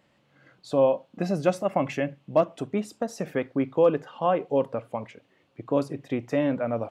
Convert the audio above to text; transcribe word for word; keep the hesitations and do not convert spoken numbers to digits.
So this is just a function, but to be specific, we call it high order function because it retained another